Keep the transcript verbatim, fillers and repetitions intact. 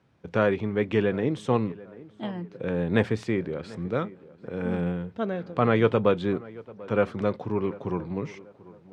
tarihin ve geleneğin son evet. e, nefesiydi aslında. E, Panayota. Panayota Bacı tarafından kurul, kurulmuş.